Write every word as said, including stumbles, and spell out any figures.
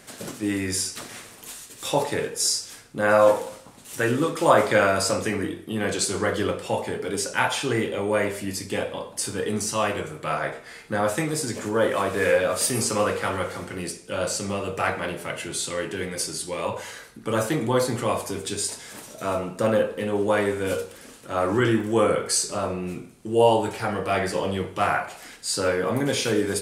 these pockets. Now, they look like uh, something that, you know, just a regular pocket, but it's actually a way for you to get to the inside of the bag. Now, I think this is a great idea. I've seen some other camera companies, uh, some other bag manufacturers, sorry, doing this as well. But I think Motioncraft have just um, done it in a way that uh, really works um, while the camera bag is on your back. So I'm going to show you this